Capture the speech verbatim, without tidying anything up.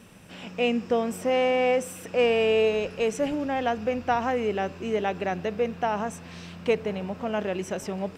Entonces, eh, esa es una de las ventajas y de, la, y de las grandes ventajas que tenemos con la realización